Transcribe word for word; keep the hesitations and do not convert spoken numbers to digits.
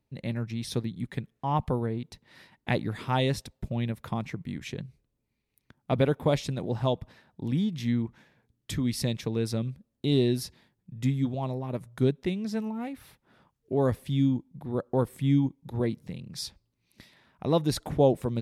energy so that you can operate at your highest point of contribution. A better question that will help lead you to essentialism is, do you want a lot of good things in life or a few gr- or few great things? I love this quote from